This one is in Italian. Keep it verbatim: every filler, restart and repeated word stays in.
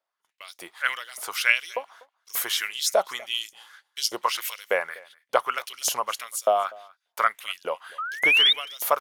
È un ragazzo serio, professionista, quindi penso che possa fare bene. Da quel lato lì sono abbastanza tranquillo. Per quel che riguarda il far